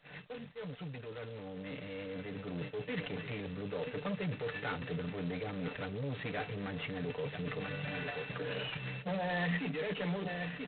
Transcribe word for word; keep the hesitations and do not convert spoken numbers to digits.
Entriamo subito dal nome eh, del gruppo. Perché Clear Blue Dot? Quanto è importante per voi il legame tra musica e immaginario cosmico? Eh, sì, direi che è molto...